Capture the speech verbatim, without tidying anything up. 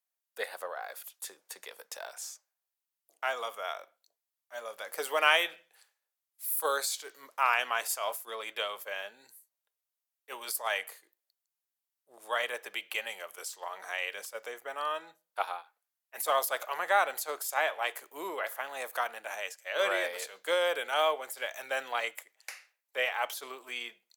they have arrived to, to give it to us. I love that. I love that. Because when I first, I myself really dove in, it was like right at the beginning of this long hiatus that they've been on. Uh-huh. And so I was like, oh my God, I'm so excited. Like, ooh, I finally have gotten into Highest Coyote. Right. It was so good. And oh, when's it? And then, like, they absolutely